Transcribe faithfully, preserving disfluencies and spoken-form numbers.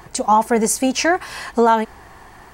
to offer this feature, allowing